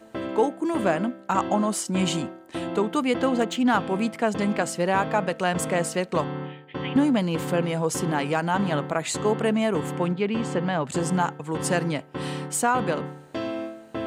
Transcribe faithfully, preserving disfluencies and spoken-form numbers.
Kouknu ven a ono sněží. Touto větou začíná povídka Zdeňka Svěráka Betlémské světlo. Stejnojmenný film jeho syna Jana měl pražskou premiéru v pondělí sedmého března v Lucerně. Sál byl